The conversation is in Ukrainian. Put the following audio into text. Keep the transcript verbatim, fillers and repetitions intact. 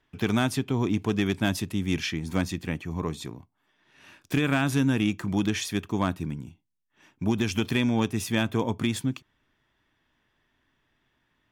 чотирнадцятого і по дев'ятнадцятий вірші з двадцять третього розділу. «Три рази на рік будеш святкувати мені. Будеш дотримувати свято опрісноки